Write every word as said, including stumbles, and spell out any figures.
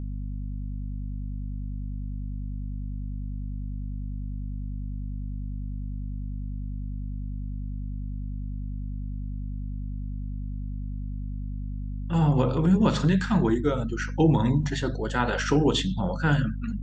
哦，我我因为我曾经看过一个，就是欧盟这些国家的收入情况，我看，嗯